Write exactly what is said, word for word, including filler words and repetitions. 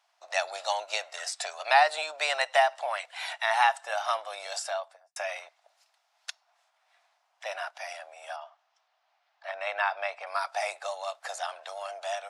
that we're going to give this to. Imagine you being at that point and have to humble yourself and say, they're not paying me, y'all. And they're not making my pay go up because I'm doing better.